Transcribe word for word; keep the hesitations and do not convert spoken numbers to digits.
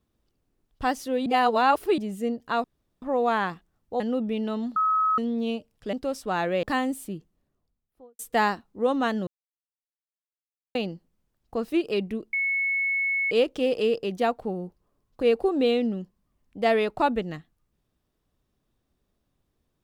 Pastor yi a wɔafo dzin ahorow a wɔwɔ no binom nye Clemente Soare, Kansi, Foster Romanus, Wayne, Kofi Edu aka Ejakow, Kwaku Manu, Dare Kobena.